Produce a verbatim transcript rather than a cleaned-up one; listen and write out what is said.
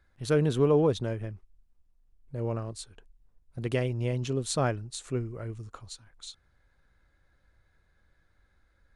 His owners will always know him." No one answered, and again the angel of silence flew over the Cossacks.